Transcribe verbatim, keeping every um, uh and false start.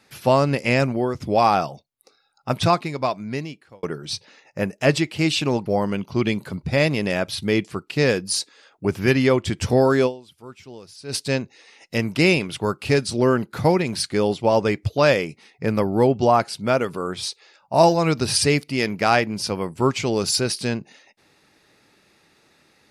fun and worthwhile. I'm talking about Mini Coders, an educational platform including companion apps made for kids with video tutorials, virtual assistant, and games where kids learn coding skills while they play in the Roblox metaverse, all under the safety and guidance of a virtual assistant.